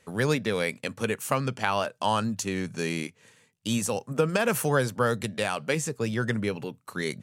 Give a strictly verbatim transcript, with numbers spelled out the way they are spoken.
really doing and put it from the palette onto the easel. The metaphor is broken down. Basically, you're going to be able to create